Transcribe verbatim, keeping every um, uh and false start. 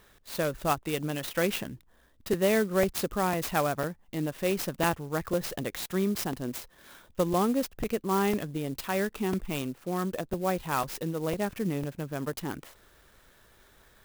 So thought the administration. To their great surprise, however, in the face of that reckless and extreme sentence, the longest picket line of the entire campaign formed at the White House in the late afternoon of November tenth.